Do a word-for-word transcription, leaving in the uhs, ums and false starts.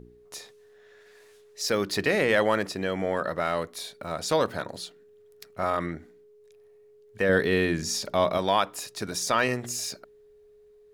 So today I wanted to know more about uh, solar panels. Um, there is a, a lot to the science